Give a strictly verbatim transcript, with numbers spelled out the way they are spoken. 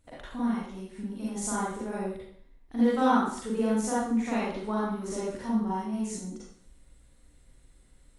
stepped quietly from the inner side of the road, and advanced with the uncertain tread of one who is overcome by amazement.